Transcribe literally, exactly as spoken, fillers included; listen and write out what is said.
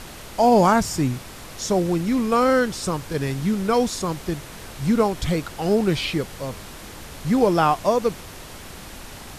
Oh, I see. So when you learn something and you know something, you don't take ownership of it. You allow other